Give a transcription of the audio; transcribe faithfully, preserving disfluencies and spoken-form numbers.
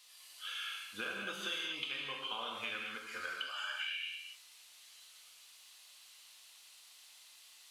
Then the thing came upon him in a flash.